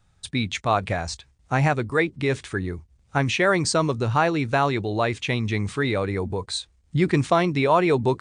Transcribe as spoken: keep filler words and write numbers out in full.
Speech Podcast. I have a great gift for you. I'm sharing some of the highly valuable life-changing free audiobooks. You can find the audiobooks